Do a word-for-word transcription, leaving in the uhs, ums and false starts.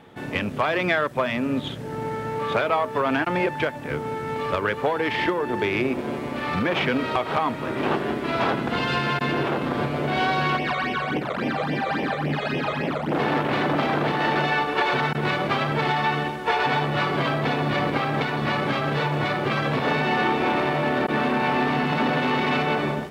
In fighting airplanes set out for an enemy objective, the report is sure to be mission accomplished.